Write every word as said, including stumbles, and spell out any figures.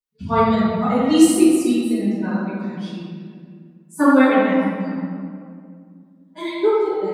deployment for at least six weeks in a developing country, somewhere in Africa. And I looked at